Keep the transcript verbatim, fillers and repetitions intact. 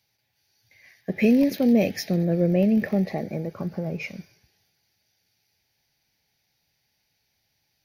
Opinions were mixed on the remaining content in the compilation.